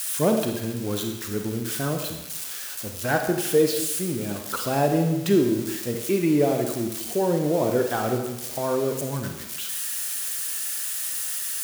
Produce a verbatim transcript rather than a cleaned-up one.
front of him was a dribbling fountain. A vapid-faced female, clad in dew and idiotically pouring water out of the parlor ornament.